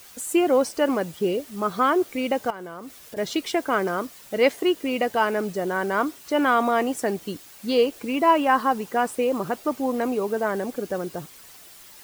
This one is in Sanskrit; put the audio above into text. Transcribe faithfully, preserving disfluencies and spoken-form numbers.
अस्य रोस्टर् मध्ये महान् क्रीडकानां, प्रशिक्षकाणां, रेफ्री क्रीडकानां जनानां च नामानि सन्ति, ये क्रीडायाः विकासे महत्त्वपूर्णं योगदानं कृतवन्तः।